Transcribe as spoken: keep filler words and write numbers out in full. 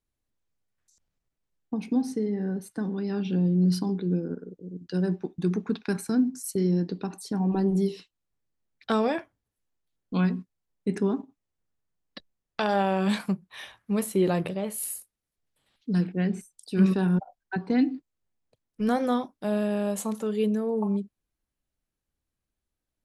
Franchement, c'est euh, c'est un voyage, euh, il me semble, euh, de, rêve de beaucoup de personnes, c'est euh, de partir en Maldives. Ah ouais? Ouais. Et toi? Euh, moi, c'est la Grèce. La Grèce. Tu veux Mm. faire euh, Athènes? Non, non, euh, Santorino ou Mi-